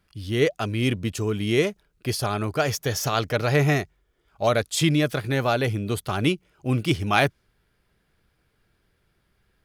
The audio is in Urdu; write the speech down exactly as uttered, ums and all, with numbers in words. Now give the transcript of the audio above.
یہ امیر بچولئے کسانوں کا استحصال کر رہے ہیں اور اچھی نیت رکھنے والے ہندوستانی ان کی حمایت